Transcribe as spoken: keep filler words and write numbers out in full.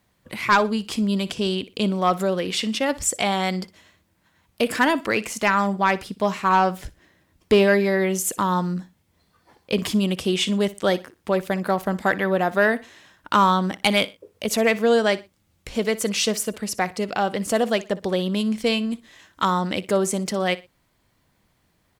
how we communicate in love relationships, and it kind of breaks down why people have barriers um, in communication with like boyfriend, girlfriend, partner, whatever. Um, and it, it sort of really like pivots and shifts the perspective of, instead of like the blaming thing, um, it goes into like